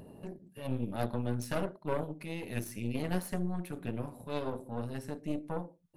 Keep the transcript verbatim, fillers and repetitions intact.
em, a comenzar con que eh, si bien hace mucho que no juego juegos de ese tipo,